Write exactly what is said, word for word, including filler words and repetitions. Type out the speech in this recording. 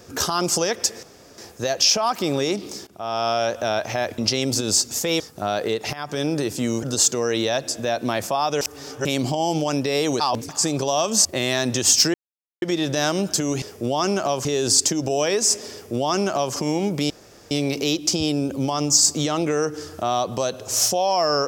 conflict that shockingly, uh, uh, had, in James's favor, uh, it happened, if you heard the story yet, that my father came home one day with boxing gloves and distributed them to one of his two boys, one of whom being eighteen months younger, uh, but far